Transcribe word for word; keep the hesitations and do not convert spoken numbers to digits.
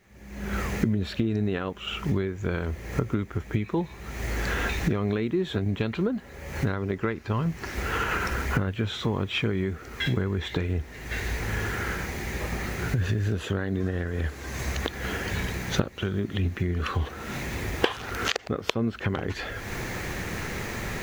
We've been skiing in the Alps with uh, a group of people, young ladies and gentlemen. They're having a great time, and I just thought I'd show you where we're staying. This is the surrounding area. It's absolutely beautiful. That sun's come out.